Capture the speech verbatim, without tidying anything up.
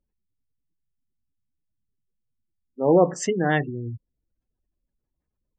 لو هو بسين عادي يعني.